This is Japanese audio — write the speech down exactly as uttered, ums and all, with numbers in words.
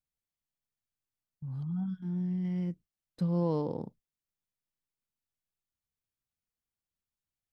あーえーっと、